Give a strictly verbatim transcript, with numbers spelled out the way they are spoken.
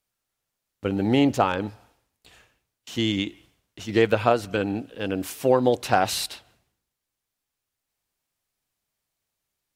But in the meantime, he, he gave the husband an informal test.